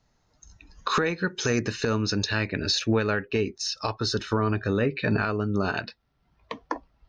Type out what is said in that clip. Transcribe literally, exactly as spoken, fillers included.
Crager played the film's antagonist, Willard Gates, opposite Veronica Lake and Alan Ladd.